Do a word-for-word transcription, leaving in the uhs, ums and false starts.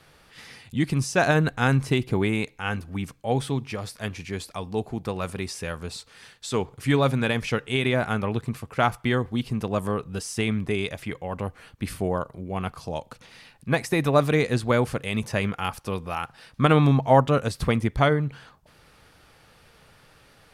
You can sit in and take away, and we've also just introduced a local delivery service. So if you live in the Renfrewshire area and are looking for craft beer, we can deliver the same day if you order before one o'clock. Next day delivery as well for any time after that. Minimum order is twenty pounds.